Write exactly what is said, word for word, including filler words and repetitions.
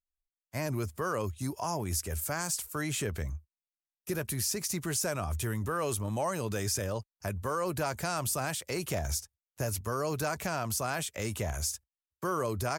And with Burrow, you always get fast, free shipping. Get up to sixty percent off during Burrow's Memorial Day sale at burrow.com slash ACAST. That's burrow.com slash ACAST. burrow.com